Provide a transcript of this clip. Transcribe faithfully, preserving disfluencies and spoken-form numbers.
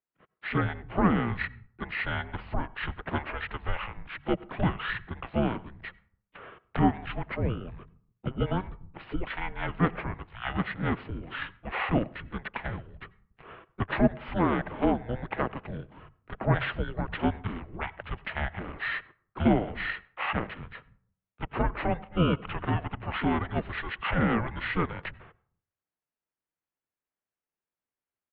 Zijn prayers and seeing the fruits of the twenty-first events up close and violent. Guns were drawn. A woman, a fourteen-year veteran of the U S Air Force, was shot and killed. The Trump flag hung on the Capitol. The graceful rotunda reeked of tear gas. Glass shattered. The pro-Trump mob took over the presiding officer's chair in the Senate.